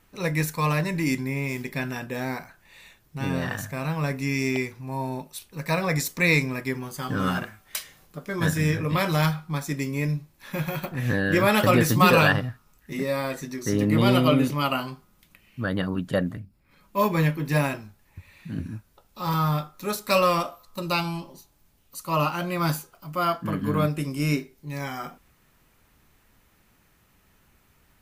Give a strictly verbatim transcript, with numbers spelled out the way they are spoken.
lagi sekolahnya di ini di Kanada. Nah, yeah. sekarang lagi mau sekarang lagi spring, lagi mau summer. Oh. Tapi masih lumayan lah, masih dingin. Gimana kalau di Semarang? Ya. Iya, sejuk-sejuk. Gimana kalau di Semarang? Banyak hujan deh. Oh, banyak hujan. Hmm. Uh, terus kalau tentang sekolahan nih, Mas, apa perguruan hmm. tinggi? Ya.